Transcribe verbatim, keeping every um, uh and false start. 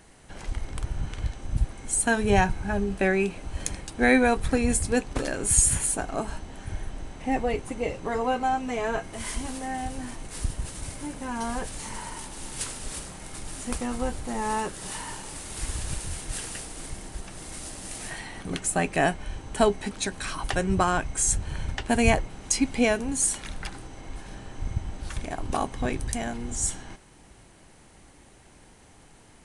So yeah, I'm very, very well pleased with this. So can't wait to get rolling on that. And then I got to go with that. It looks like a toe picture coffin box, but I got two pins. Yeah, ballpoint pins.